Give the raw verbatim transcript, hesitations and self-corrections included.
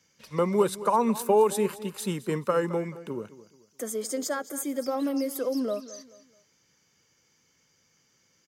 Man muss ganz vorsichtig sein beim Bäume umtun. Das ist dann schade, dass sie den Baum umlassen müssen.